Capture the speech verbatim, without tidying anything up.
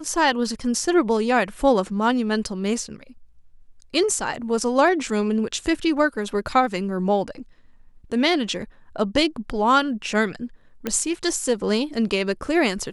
Outside was a considerable yard full of monumental masonry. Inside was a large room in which fifty workers were carving or molding. The manager, a big blonde German, received us civilly and gave a clear answer